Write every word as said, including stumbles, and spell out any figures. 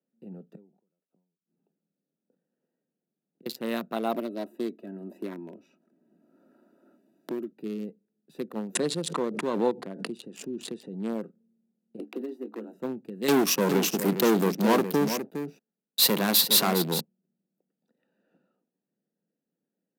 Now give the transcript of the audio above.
e no teu corazón. Esa é a palabra da fe que anunciamos. Porque se confesas coa túa boca que Xesús é Señor e crees de corazón que Deus o resucitou dos mortos, serás salvo.